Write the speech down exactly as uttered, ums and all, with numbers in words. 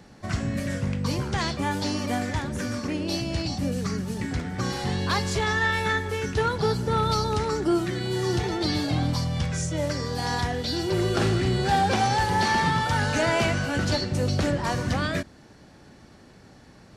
Lima kali dalam seminggu, acara yang ditunggu-tunggu selalu. Gaya kocak tukul arwah.